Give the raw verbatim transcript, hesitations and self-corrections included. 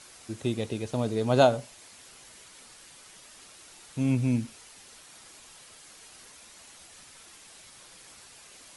ठीक है ठीक है, समझ गए, मजा। हम्म हम्म।